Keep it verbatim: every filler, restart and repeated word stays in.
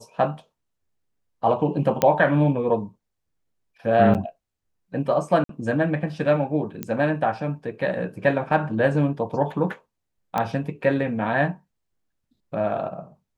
حد على طول انت متوقع منه انه يرد. مم. فانت اصلا زمان ما كانش ده موجود. زمان انت عشان تك... تكلم حد لازم انت تروح له عشان تتكلم معاه.